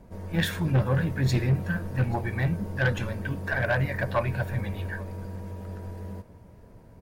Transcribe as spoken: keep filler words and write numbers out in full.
És fundadora i presidenta del Moviment de la Joventut Agrària Catòlica Femenina.